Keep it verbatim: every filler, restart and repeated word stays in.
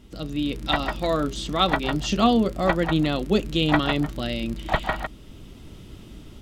of the uh, horror survival games should all already know what game I am playing.